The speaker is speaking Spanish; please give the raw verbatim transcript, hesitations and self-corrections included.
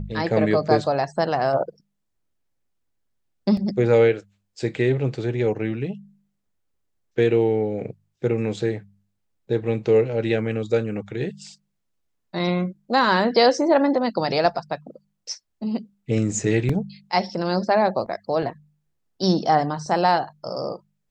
En Ay, pero cambio, pues, Coca-Cola salado. pues a ver, sé que de pronto sería horrible, pero, pero no sé, de pronto haría menos daño, ¿no crees? Eh, no, yo sinceramente me comería la pasta cruda. ¿En serio? Ay, es que no me gusta la Coca-Cola. Y además salada. Ugh.